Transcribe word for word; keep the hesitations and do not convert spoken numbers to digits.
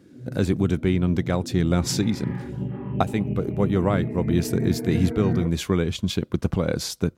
as it would have been under Galtier last season. I think, but what you're right, Robbie, is that is that he's building this relationship with the players that